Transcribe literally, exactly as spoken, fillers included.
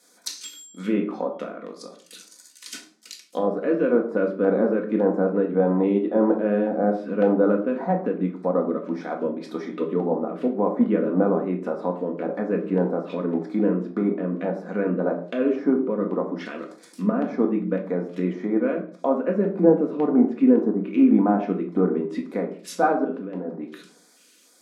Véghatározat. Az ezerötszáz per ezerkilencszáznegyvennégy em e es rendelete hetedik paragrafusában biztosított jogomnál fogva figyelemmel a hétszázhatvan per ezerkilencszázharminckilenc bé em es rendelet első paragrafusának második bekezdésére az ezerkilencszázharminckilenc évi második törvénycikkely százötvenedik